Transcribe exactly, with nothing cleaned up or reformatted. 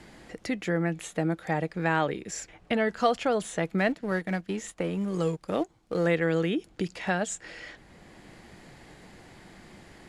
to Dermot's democratic values. In our cultural segment, we're going to be staying local, literally, because